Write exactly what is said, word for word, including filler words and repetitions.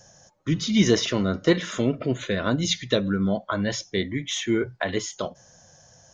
L'utilisation d'un tel fond confère indiscutablement un aspect luxueux à l'estampe.